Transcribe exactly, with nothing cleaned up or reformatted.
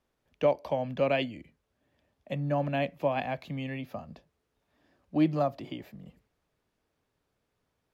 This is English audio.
dot com dot a u and nominate via our community fund. We'd love to hear from you.